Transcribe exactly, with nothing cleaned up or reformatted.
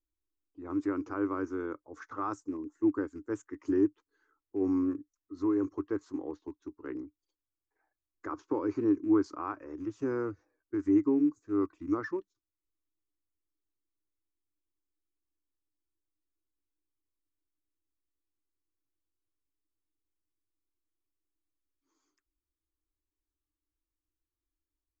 Die haben sie dann teilweise auf Straßen und Flughäfen festgeklebt, um so ihren Protest zum Ausdruck zu bringen. Gab es bei euch in den U S A ähnliche Bewegungen für Klimaschutz?